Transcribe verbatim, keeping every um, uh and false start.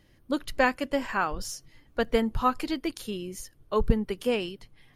looked back at the house, but then pocketed the keys, opened the gate,